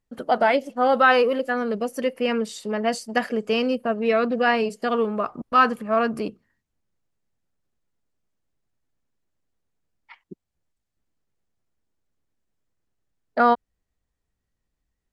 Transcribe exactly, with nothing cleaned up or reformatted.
بتبقى ضعيفة، فهو بقى يقولك انا اللي بصرف، هي مش ملهاش دخل تاني، فبيقعدوا بقى يشتغلوا مع بعض في الحوارات دي. اه.